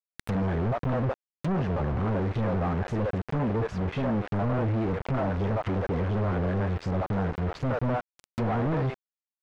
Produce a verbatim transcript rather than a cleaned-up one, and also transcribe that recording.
لقد يجبر على الإجابة عن أسئلة الكونغرس بشأن قراره إبقاء برحلة إجراء العلاج السرطان البروستاتا وعلاج